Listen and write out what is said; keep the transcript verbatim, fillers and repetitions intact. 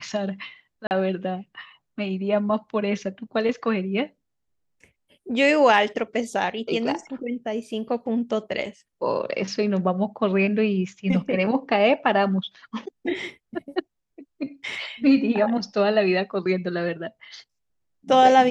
Sara, la verdad, me iría más por esa. ¿Tú cuál escogerías? Yo igual tropezar y Sí, tiene claro. cincuenta y cinco punto tres. Por eso y nos vamos corriendo y si nos queremos caer, paramos. Iríamos toda la vida corriendo, la verdad. Toda la Bueno,